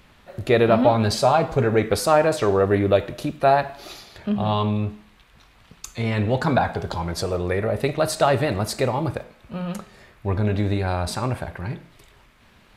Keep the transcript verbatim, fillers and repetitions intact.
get it mm-hmm. up on the side, put it right beside us or wherever you'd like to keep that. Mm-hmm. Um, and we'll come back to the comments a little later. I think let's dive in. Let's get on with it. Mm-hmm. We're going to do the uh, sound effect, right?